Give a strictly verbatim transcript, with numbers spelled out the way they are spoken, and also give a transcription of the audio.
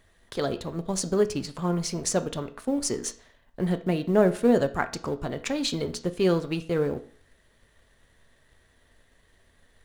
speculate on the possibilities of harnessing subatomic forces, and had made no further practical penetration into the field of ethereal